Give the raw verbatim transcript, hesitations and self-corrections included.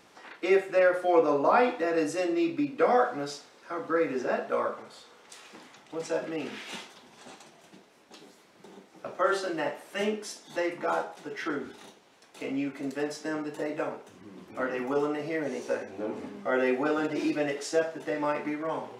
If therefore the light that is in thee be darkness, how great is that darkness? What's that mean? A person that thinks they've got the truth, can you convince them that they don't? Are they willing to hear anything? Are they willing to even accept that they might be wrong?